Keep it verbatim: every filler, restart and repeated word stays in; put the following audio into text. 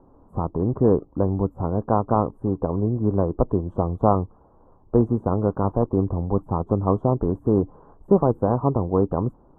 茶短缺令抹茶嘅價格自舊年以嚟不斷上漲。卑詩省嘅咖啡店同抹茶進口商表示，消費者可能會感